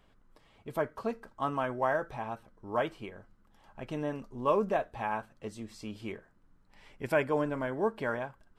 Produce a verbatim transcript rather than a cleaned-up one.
If I click on my wire path right here, I can then load that path as you see here. If I go into my work area,